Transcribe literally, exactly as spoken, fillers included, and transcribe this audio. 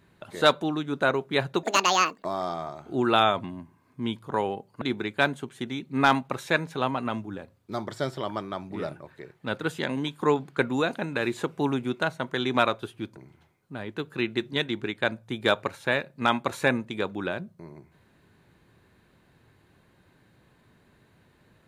sepuluh juta rupiah itu pegadaian. Wah. Ulam, mikro, diberikan subsidi enam persen selama enam bulan. enam persen selama enam bulan, ya. Oke. Nah, terus yang mikro kedua kan dari sepuluh juta sampai lima ratus juta. Nah, itu kreditnya diberikan tiga persen, enam persen tiga bulan. Hmm.